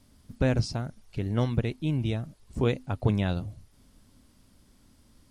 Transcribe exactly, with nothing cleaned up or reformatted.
persa que el nombre India fue acuñado.